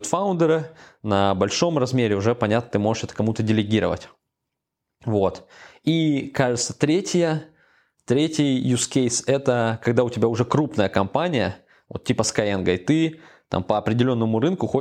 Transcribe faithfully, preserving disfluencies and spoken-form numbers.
фаундеры на большом размере уже, понятно, ты можешь это кому-то делегировать. Вот. И, кажется, третье, третий use case – это когда у тебя уже крупная компания, вот типа Skyeng, и ты там по определенному рынку